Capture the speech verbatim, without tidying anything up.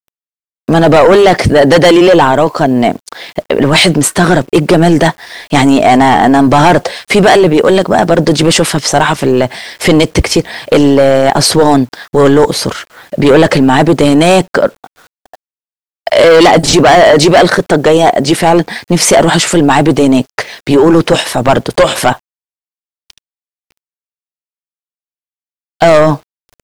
ما انا بقول لك ده, ده دليل العراقه، ان الواحد مستغرب ايه الجمال ده. يعني انا انا انبهرت. في بقى اللي بيقول لك بقى برضه دي بشوفها بصراحه في في النت كتير، اسوان والاقصر بيقول لك المعابد هناك. آه لا دي بقى دي بقى الخطه الجايه دي، فعلا نفسي اروح اشوف المعابد هناك، بيقولوا تحفه برضه تحفه. اه